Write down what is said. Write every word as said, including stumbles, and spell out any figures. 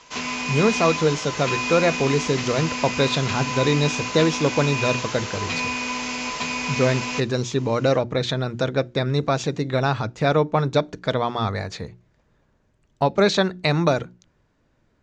New south Wales તથા Victoria પોલીસે joint operation હાથ ધરીને સત્યાવીસ લોકોની ધરપકડ કરી છે. જોઈન્ટ એજન્સી બોર્ડર ઓપરેશન અંતર્ગત તેમની પાસેથી ઘણા હથિયારો પણ જપ્ત કરવામાં આવ્યા છે. Operation amber